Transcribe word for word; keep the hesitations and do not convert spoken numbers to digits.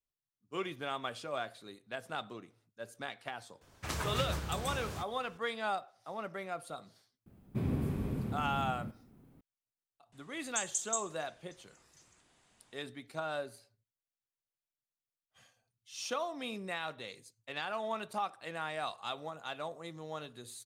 Booty's been on my show, actually. That's not Booty. That's Matt Castle. So look, I want to I want to bring up I want to bring up something. Uh, the reason I show that picture is because show me nowadays, and I don't want to talk N I L. I want I don't even want to dis,